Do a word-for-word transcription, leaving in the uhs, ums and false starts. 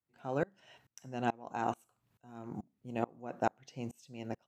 color. And then I will ask, um, you know, what that pertains to me in the